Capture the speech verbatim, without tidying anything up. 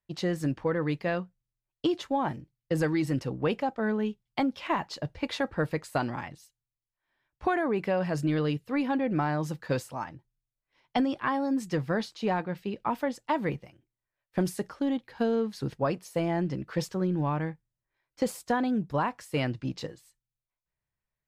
beaches in Puerto Rico, each one is a reason to wake up early and catch a picture-perfect sunrise. Puerto Rico has nearly three hundred miles of coastline, and the island's diverse geography offers everything from secluded coves with white sand and crystalline water to stunning black sand beaches.